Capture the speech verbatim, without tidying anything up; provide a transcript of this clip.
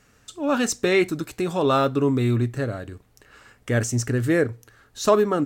ou a respeito do que tem rolado no meio literário. Quer se inscrever? Só me mandar